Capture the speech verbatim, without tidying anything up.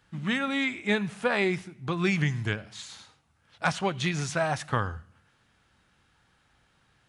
really in faith believing this? That's what Jesus asked her.